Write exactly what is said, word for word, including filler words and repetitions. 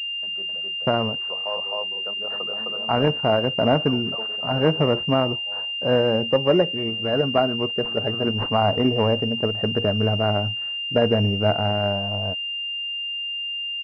فاهمك. الصحاب اللي كان بيحصل يحصل يعني. عارفها عارفها انا عارف ال... عارفها بسمع له. آه طب بقول لك ايه، بعيدا بقى عن البودكاست والحاجات اللي بنسمعها، ايه الهوايات اللي انت بتحب تعملها بقى؟ بدني بقى،